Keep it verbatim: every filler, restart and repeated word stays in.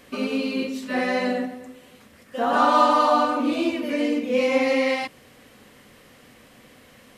Kto mi wybierze?